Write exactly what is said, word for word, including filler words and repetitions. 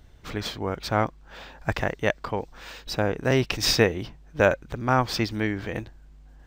Hopefully this works out. Okay, yeah, cool. So there you can see that the mouse is moving